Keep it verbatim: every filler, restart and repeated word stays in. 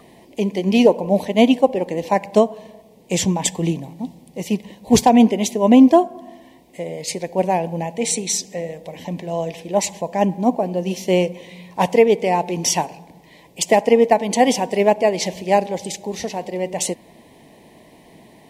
entendido como un genérico, pero que de facto es un masculino, ¿no? Es decir, justamente en este momento, eh, si recuerdan alguna tesis, eh, por ejemplo, el filósofo Kant, ¿no?, cuando dice atrévete a pensar. Este atrévete a pensar es atrévete a desafiar los discursos, atrévete a ser.